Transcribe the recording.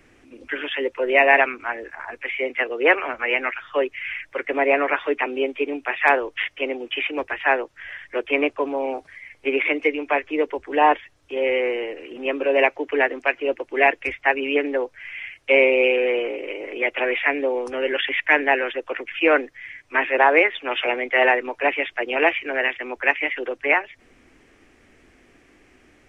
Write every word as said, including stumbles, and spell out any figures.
incluso se le podía dar a, al, al presidente del gobierno, a Mariano Rajoy, porque Mariano Rajoy también tiene un pasado, tiene muchísimo pasado, lo tiene como dirigente de un partido popular eh, y miembro de la cúpula de un partido popular que está viviendo eh, y atravesando uno de los escándalos de corrupción más graves, no solamente de la democracia española, sino de las democracias europeas.